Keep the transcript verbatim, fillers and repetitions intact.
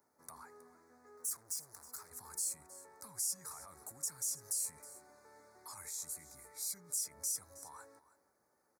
大爱从金岛开发区到西海岸国家新区，二十余年深情相伴。